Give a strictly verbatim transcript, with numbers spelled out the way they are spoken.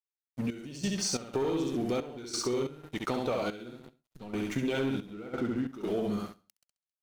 Une visite s'impose au ballon d'Escone et Cantarell, dans les tunnels de l'aqueduc romain.